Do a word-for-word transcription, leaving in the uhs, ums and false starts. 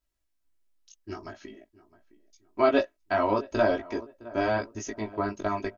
No me fío. Vamos a ver a otra, a ver qué tal. Dice que encuentra donde